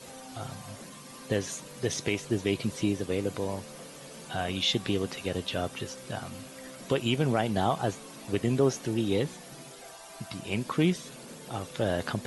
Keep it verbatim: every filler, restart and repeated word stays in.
um, there's the space, there's vacancies available. Uh, you should be able to get a job. Just, um, but even right now, as within those three years, the increase of uh, companies